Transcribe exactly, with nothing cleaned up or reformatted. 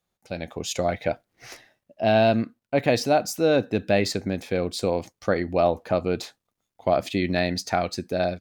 clinical striker. Um, okay, so that's the the base of midfield sort of pretty well covered. Quite a few names touted there.